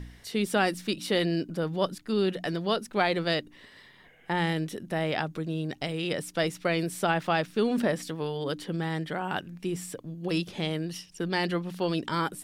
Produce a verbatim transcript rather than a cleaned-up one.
to science fiction, the what's good and the what's great of it. And they are bringing a, a Space Brains Sci-Fi Film Festival to Mandurah this weekend. So the Mandurah Performing Arts